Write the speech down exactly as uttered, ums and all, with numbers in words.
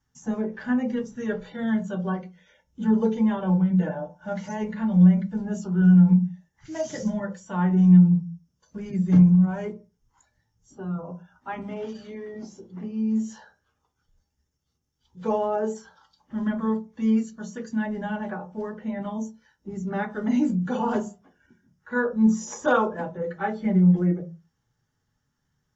So it kind of gives the appearance of like you're looking out a window, okay? Kind of lengthen this room, make it more exciting and pleasing, right? So I may use these gauze. Remember these for six ninety-nine? I got four panels. These macrame gauze curtains, so epic. I can't even believe it.